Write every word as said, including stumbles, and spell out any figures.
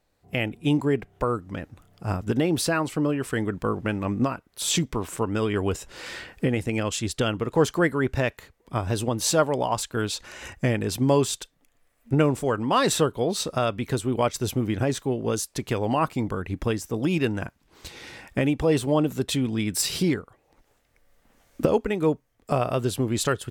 and Ingrid Bergman. Uh, the name sounds familiar for Ingrid Bergman. I'm not super familiar with anything else she's done. But of course, Gregory Peck uh, has won several Oscars and is most known for in my circles, uh, because we watched this movie in high school, was To Kill a Mockingbird. He plays the lead in that. And he plays one of the two leads here. The opening op- uh, of this movie starts with